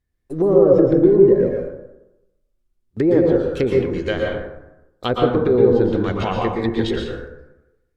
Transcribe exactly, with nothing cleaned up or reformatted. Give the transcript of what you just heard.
Was as a window. The answer came to me then. I put the bills into my pocket and kissed her.